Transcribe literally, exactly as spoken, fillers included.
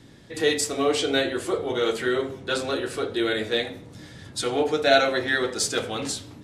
Dictates the motion that your foot will go through, doesn't let your foot do anything. So we'll put that over here with the stiff ones.